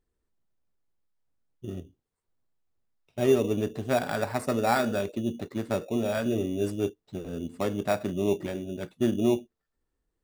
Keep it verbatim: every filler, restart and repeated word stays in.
مم. ايوه، بالاتفاق على حسب العقد اكيد التكلفه هتكون اقل من نسبه الفايل بتاعت البنوك، لان اكيد البنوك